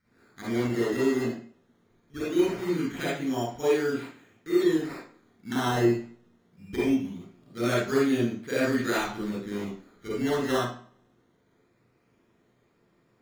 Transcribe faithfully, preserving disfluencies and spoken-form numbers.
I'm going to go a little, a little through checking off players. It is my baby that I bring in to every draft room with me. So if you want to go,